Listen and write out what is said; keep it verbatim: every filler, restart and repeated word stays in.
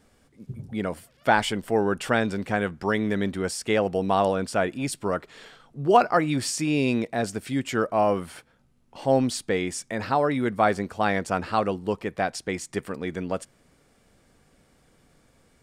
you know, fashion forward trends and kind of bring them into a scalable model inside Eastbrook. What are you seeing as the future of home space, and how are you advising clients on how to look at that space differently than let's